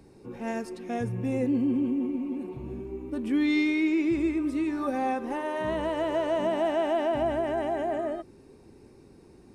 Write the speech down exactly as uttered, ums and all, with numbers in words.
Past has been the dreams you have had.